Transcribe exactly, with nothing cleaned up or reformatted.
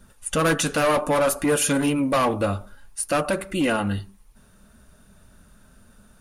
Wczoraj czytała po raz pierwszy Rimbauda „Statek pijany”.